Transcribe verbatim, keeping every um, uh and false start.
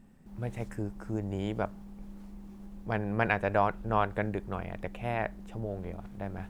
ไม่ใช่คือคืนนี้แบบมันมันอาจจะนอนนอนกันดึกหน่อยอะแต่แค่ชั่วโมงเดียวได้ไหม